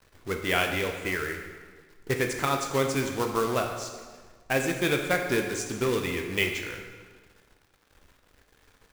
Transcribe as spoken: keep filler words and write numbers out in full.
with the ideal theory, if its consequences were burlesque, as if it affected the stability of nature.